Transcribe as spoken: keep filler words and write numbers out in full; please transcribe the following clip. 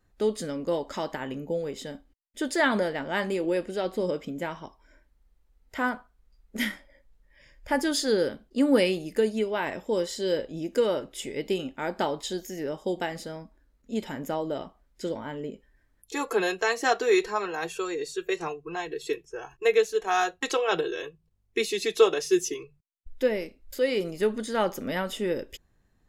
都只能够靠打零工为生。就这样的两个案例我也不知道作何评价好。他他就是因为一个意外或者是一个决定而导致自己的后半生一团糟的这种案例，就可能当下对于他们来说也是非常无奈的选择啊，那个是他最重要的人必须去做的事情。对，所以你就不知道怎么样去